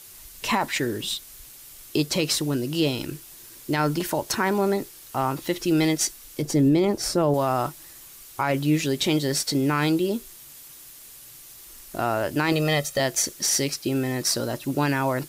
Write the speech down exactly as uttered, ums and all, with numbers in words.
captures it takes to win the game. Now, the default time limit, um, fifty minutes, it's in minutes, so uh, I'd usually change this to ninety. Uh, ninety minutes, that's sixty minutes, so that's one hour and